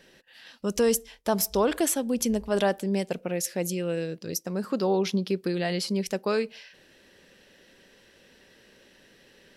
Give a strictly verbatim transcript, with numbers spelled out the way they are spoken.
Ну, то есть там столько событий на квадратный метр происходило, то есть там и художники появлялись, у них такой...